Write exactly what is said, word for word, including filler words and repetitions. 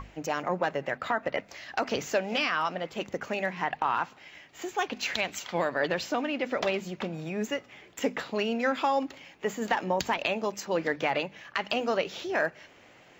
down or whether they're carpeted. Okay, so now I'm going to take the cleaner head off. This is like a transformer. There's so many different ways you can use it to clean your home. This is that multi-angle tool you're getting. I've angled it here